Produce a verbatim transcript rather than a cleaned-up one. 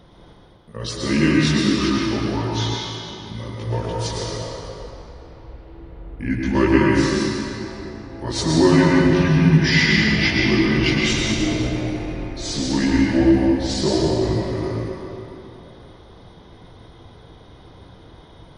Остается лишь уповать на Творца. И Творец посылает гибнущему человечеству своего Сына.